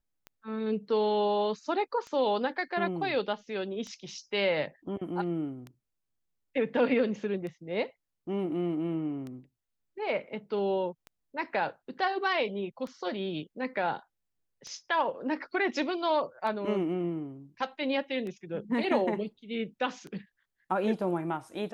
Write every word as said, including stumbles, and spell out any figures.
うーんと、それこそお腹から声うん。を出すように意識して、うんあっうん。て歌うようにするんですね。うんうんうん。で、えっと、なんか歌う前にこっそり、なんか舌を、なんかこれ自分の、あうの、んうん。勝手にやってるんですけど、ベロを思いっきり出す。あ、いいと思います。いい